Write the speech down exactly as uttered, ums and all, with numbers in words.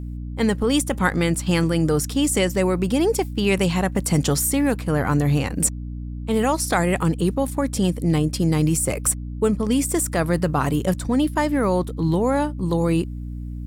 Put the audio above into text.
And the police departments handling those cases, they were beginning to fear they had a potential serial killer on their hands. And it all started on April fourteenth, nineteen ninety-six, when police discovered the body of twenty-five-year-old Laura Lori